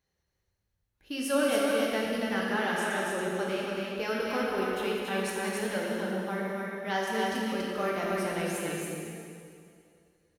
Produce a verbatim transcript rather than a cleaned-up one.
ফিজোৰ নেতৃত্বাধীন নাগা ৰাষ্ট্ৰীয় পৰিষদে তেওঁলোকৰ পৈতৃক আৰু স্থানীয় দলসমূহৰ ৰাজনৈতিক ঐক্যৰ দাবী জনাইছে।